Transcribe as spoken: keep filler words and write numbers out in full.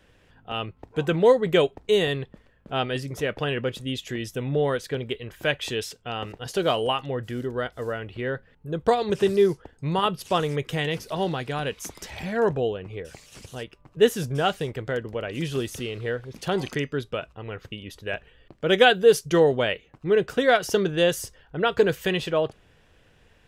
Um, but the more we go in, um, as you can see, I planted a bunch of these trees, the more it's going to get infectious. Um, I still got a lot more dude ar around here. And the problem with the new mob spawning mechanics, oh my god, it's terrible in here. Like, this is nothing compared to what I usually see in here. There's tons of creepers, but I'm going to get used to that. But I got this doorway. I'm going to clear out some of this. I'm not going to finish it all.